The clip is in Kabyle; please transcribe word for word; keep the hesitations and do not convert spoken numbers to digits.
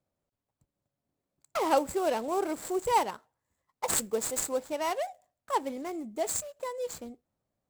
Aha tura ur reffut ara. Aseggas-a s wakraren qabel ma nedder s yikanicen.